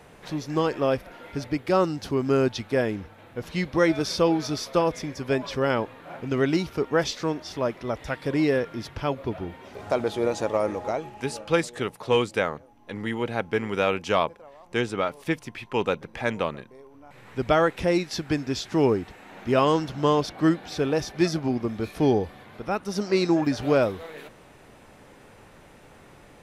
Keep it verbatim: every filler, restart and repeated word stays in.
Whose nightlife has begun to emerge again. A few braver souls are starting to venture out, and the relief at restaurants like La Taqueria is palpable. This place could have closed down, and we would have been without a job. There's about fifty people that depend on it. The barricades have been destroyed. The armed masked groups are less visible than before, but that doesn't mean all is well.